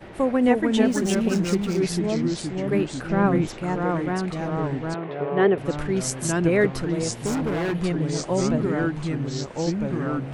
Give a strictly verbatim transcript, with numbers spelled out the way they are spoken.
For whenever, For whenever Jesus came to Jerusalem, Jerusalem great crowds gathered around him. None of the priests dared to lay a finger on him in the open.